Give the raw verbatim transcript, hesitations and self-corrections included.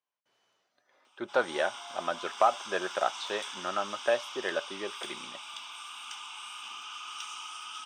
Tuttavia, la maggior parte delle tracce non hanno testi relativi al crimine.